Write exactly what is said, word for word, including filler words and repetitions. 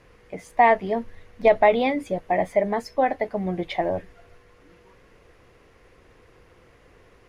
estadio y apariencia para ser más fuerte como luchador.